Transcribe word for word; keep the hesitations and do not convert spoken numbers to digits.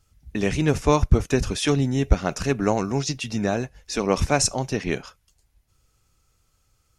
Les rhinophores peuvent être surlignés par un trait blanc longitudinal sur leur face antérieure.